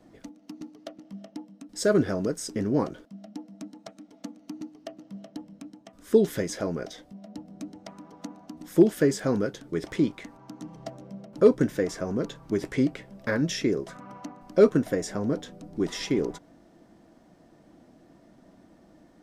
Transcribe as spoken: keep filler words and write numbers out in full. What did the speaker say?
Seven helmets in one. Full face helmet. Full face helmet with peak. Open face helmet with peak and shield. Open face helmet with shield.